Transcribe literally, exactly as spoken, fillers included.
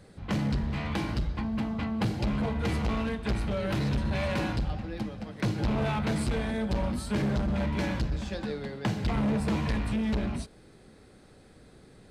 The shit they were with.